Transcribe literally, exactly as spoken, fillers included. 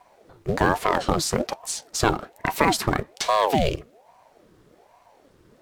Go for the whole sentence. So, our first one, T V.